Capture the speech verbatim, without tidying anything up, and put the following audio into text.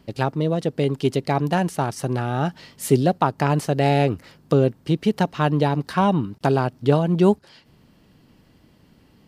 นะครับไม่ว่าจะเป็นกิจกรรมด้านศาสนาศิลปะการแสดงเปิดพิพิธภัณฑ์ยามค่ำตลาดย้อนยุค